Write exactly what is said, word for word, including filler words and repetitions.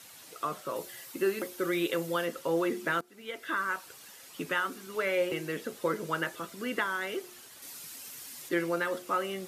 also, because he's three and one is always bound to be a cop. He found his way, and there's of course one that possibly dies. There's one that was probably in